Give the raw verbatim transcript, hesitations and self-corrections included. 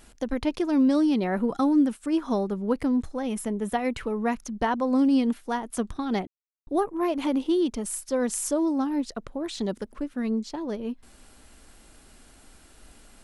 The particular millionaire who owned the freehold of Wickham Place and desired to erect Babylonian flats upon it, what right had he to stir so large a portion of the quivering jelly?